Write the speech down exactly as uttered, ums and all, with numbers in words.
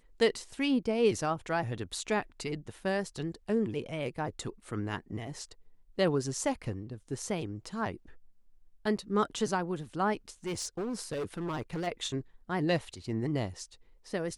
that three days after I had abstracted the first and only egg I took from that nest, there was a second of the same type. And much as I would have liked this also for my collection, I left it in the nest, so as